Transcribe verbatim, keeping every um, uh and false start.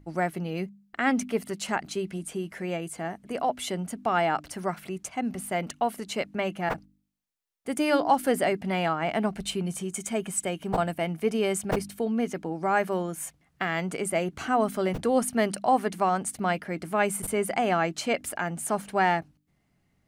revenue and give the ChatGPT creator the option to buy up to roughly ten percent of the chip maker. The deal offers OpenAI an opportunity to take a stake in one of NVIDIA's most formidable rivals, and is a powerful endorsement of Advanced Micro Devices' A I chips and software.